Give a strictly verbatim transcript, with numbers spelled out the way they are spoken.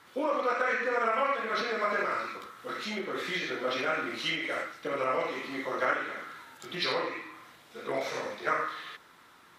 Uno può trattare il tema della morte di una serie matematico, ma il chimico e il fisico, immaginatevi in chimica, il tema della morte in chimica organica, tutti i giorni lo affronti, no?